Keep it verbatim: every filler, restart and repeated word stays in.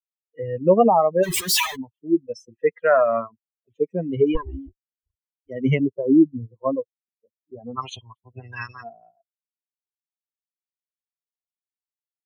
اللغة العربية الفصحى المفروض، بس الفكرة الفكرة إن هي يعني هي مش عيب، مش غلط. يعني أنا مش المفروض إن أنا